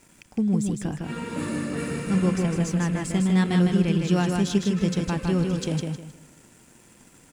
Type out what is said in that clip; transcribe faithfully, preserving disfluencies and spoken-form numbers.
cu muzică. În boxe au răsunat de asemenea melodii religioase și cântece patriotice.